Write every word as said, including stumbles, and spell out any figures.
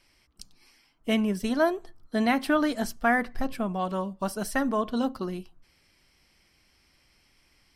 In New Zealand, the naturally aspired petrol model was assembled locally.